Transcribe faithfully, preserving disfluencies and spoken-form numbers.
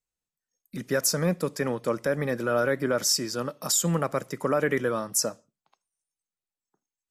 Il piazzamento ottenuto al termine della regular season assume una particolare rilevanza.